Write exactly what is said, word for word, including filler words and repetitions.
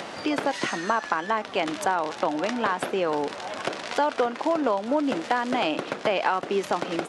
ที่สัทธรรมาปาลาแก่นเจ้าตรงเว้งลาเซียวเจ้าโดนคู่หลงมู่หนิงต้านไหนแต่เอาปีสองเฮง